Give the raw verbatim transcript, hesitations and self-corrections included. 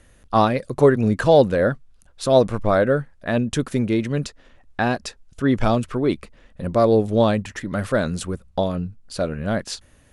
I accordingly called there, saw the proprietor, and took the engagement at three pounds per week and a bottle of wine to treat my friends with on Saturday nights.